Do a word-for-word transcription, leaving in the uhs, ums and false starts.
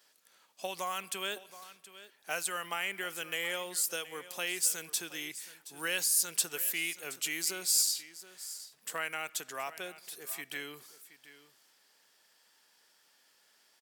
Hold on to it as a reminder of the nails that were placed into the wrists and to the feet of Jesus. Try not to drop it. If you do,